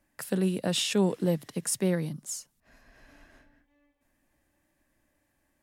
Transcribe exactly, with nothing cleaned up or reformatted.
Thankfully a short-lived experience.